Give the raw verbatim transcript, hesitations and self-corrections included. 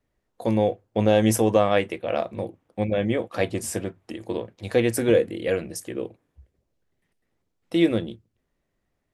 このお悩み相談相手からのお悩みを解決するっていうことをにかげつぐらいでやるんですけど、っていうのに